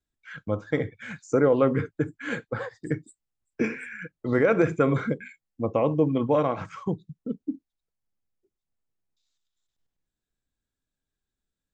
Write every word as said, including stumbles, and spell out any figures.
ما ت- سوري والله بجد. بجد انت ما ما تعضوا من البقر على طول.